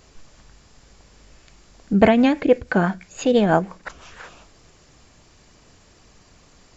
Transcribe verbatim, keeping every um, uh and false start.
броня крепка сериал